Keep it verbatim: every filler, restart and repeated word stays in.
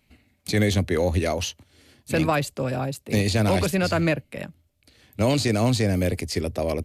Siinä on isompi ohjaus. Sen niin, vaistoo ja aistii. Niin, Onko aistii. siinä jotain merkkejä? No on siinä, on siinä merkit sillä tavalla.